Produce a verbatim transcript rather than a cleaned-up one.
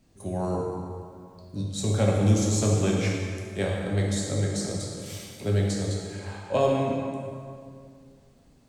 or some kind of loose assemblage. Yeah, that makes that makes sense. That makes sense. Um,